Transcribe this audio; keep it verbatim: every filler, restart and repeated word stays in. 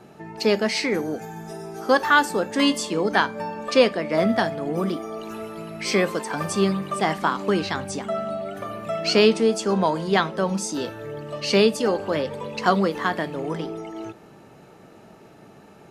这个事物和他所追求的这个人的奴隶。师父曾经在法会上讲，谁追求某一样东西，谁就会成为他的奴隶。